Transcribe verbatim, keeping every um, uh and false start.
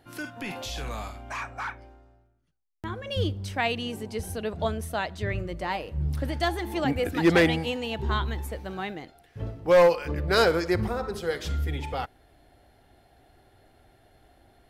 The Bachelor. How many tradies are just sort of on site during the day? Because it doesn't feel like there's much happening in the apartments at the moment. Well, no, the, the apartments are actually finished, but